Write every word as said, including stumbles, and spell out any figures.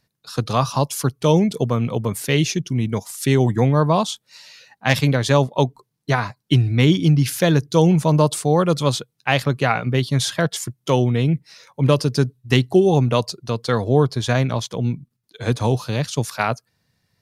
gedrag had vertoond op een, op een feestje toen hij nog veel jonger was. Hij ging daar zelf ook ja, in mee in die felle toon van dat voor. Dat was eigenlijk ja, een beetje een schertsvertoning, omdat het het decorum dat, dat er hoort te zijn als het om het Hooggerechtshof gaat,